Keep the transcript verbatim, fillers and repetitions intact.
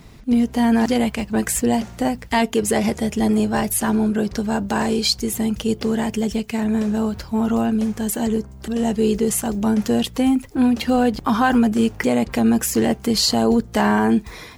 Miután a gyerekek megszülettek, elképzelhetetlenné vált számomra, hogy továbbá is tizenkét órát legyek elmenve otthonról, mint az előtt levő időszakban történt. Úgyhogy a harmadik gyerekem megszületése után